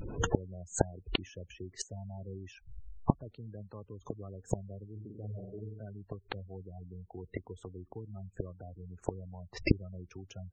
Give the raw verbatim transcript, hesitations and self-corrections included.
a szerb kisebbség számára is. A Pekingben tartózkodó Alexander Vučić állította, hogy Albin Kurti koszovói kormányfő a berlini folyamat tiránai csúcsán